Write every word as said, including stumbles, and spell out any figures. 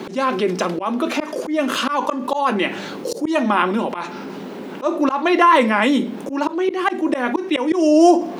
ยากเย็นจังวะมันก็แค่เคลี้ยงข้าวก้อนๆเนี่ยเคลี้ยงมามึงนึกออกปะแล้วกูรับไม่ได้ไงกูรับไม่ได้กูแดกก๋วยเตี๋ยวอยู่